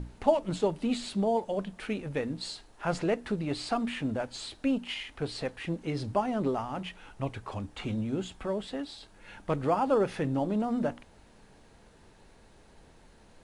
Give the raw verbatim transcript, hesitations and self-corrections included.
Importance of these small auditory events has led to the assumption that speech perception is by and large not a continuous process, but rather a phenomenon that